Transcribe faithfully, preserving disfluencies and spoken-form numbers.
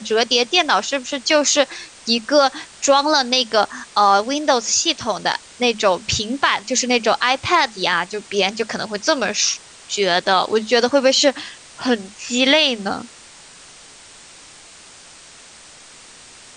折叠电脑是不是就是一个装了那个呃 Windows 系统的那种平板，就是那种 iPad 呀？就别人就可能会这么觉得，我觉得会不会是很鸡肋呢？